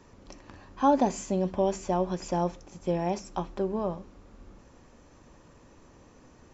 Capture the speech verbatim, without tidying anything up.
How does Singapore sell herself to the rest of the world?